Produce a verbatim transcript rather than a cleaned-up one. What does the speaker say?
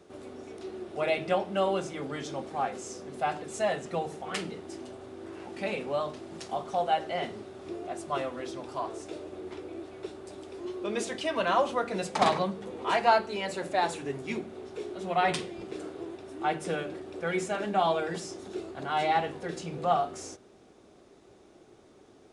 What I don't know is the original price. In fact, it says, go find it. Okay, well, I'll call that N. That's my original cost. But Mister Kim, when I was working this problem, I got the answer faster than you. That's what I did. I took thirty-seven dollars and I added thirteen bucks.